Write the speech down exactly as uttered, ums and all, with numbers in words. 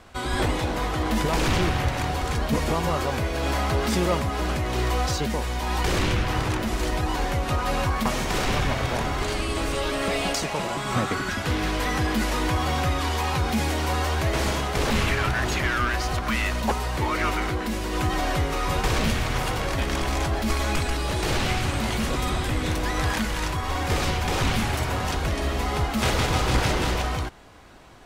Round two. Rama Rama. Siram. Sipo. Sipo. Counter-terrorists win.